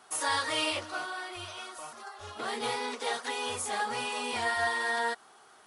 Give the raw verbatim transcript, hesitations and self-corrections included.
صغير ونلتقي سويا.